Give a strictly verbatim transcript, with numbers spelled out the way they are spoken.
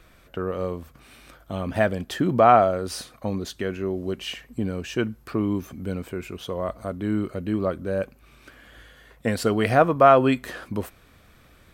of um, having two buys on the schedule, which, you know, should prove beneficial. So I, I do I do like that. And so we have a bye week before